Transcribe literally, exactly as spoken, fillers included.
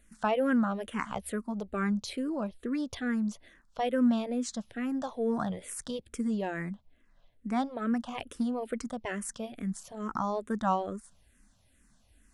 Fido and Mama Cat had circled the barn two or three times. Fido managed to find the hole and escape to the yard. Then Mama Cat came over to the basket and saw all the dolls.